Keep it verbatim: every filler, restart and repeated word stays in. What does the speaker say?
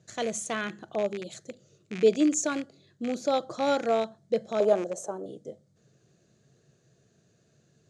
خل صحن آویخت. بدین سان موسی کار را به پایان رسانید.